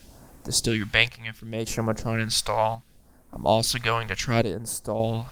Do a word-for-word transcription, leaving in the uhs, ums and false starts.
distill your banking information I'm going to try and install. I'm also going to try to install